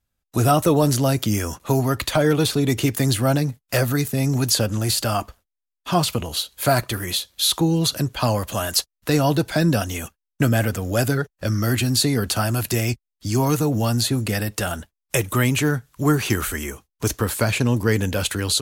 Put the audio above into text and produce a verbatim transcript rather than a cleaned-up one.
Without the ones like you, who work tirelessly to keep things running, everything would suddenly stop. Hospitals, factories, schools, and power plants, they all depend on you. No matter the weather, emergency, or time of day, you're the ones who get it done. At Grainger, we're here for you with professional-grade industrial support.